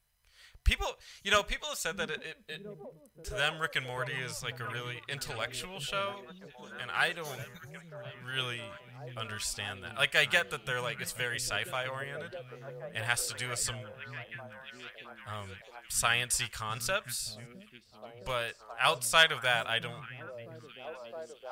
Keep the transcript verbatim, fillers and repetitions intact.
People, you know, people have said that it, it, it, to them, Rick and Morty is like a really intellectual show, and I don't really understand that. Like, I get that they're like, it's very sci-fi oriented, and has to do with some um, science-y concepts, but outside of that, I don't